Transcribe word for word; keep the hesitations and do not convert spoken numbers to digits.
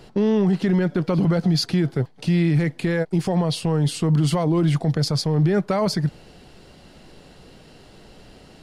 Um requerimento do deputado Roberto Mesquita, que requer informações sobre os valores de compensação ambiental.